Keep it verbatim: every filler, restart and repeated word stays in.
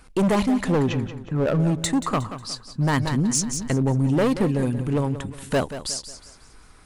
In that enclosure, there were only two cars, Manton's and the one we later learned belonged to Phelps.